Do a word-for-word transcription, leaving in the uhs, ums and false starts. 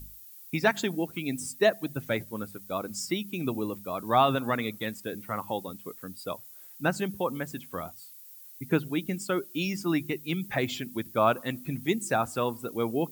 He's actually walking in step with the faithfulness of God and seeking the will of God rather than running against it and trying to hold on to it for himself. And that's an important message for us because we can so easily get impatient with God and convince ourselves that we're walking